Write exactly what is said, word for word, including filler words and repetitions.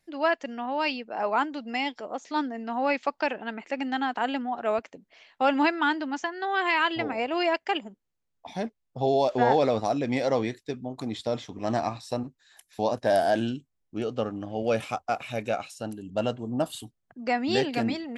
عنده وقت ان هو يبقى، او عنده دماغ اصلا ان هو يفكر انا محتاج ان انا اتعلم واقرا واكتب. هو المهم عنده مثلا ان هو هيعلم هو عياله ويأكلهم. حلو. هو ف وهو لو اتعلم يقرا ويكتب ممكن يشتغل شغلانه احسن في وقت اقل، ويقدر ان هو يحقق حاجه احسن للبلد ولنفسه. جميل لكن جميل،